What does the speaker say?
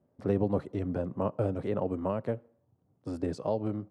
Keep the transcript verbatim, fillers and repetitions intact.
het label nog één, band ma- uh, nog één album maken. Dat is deze album.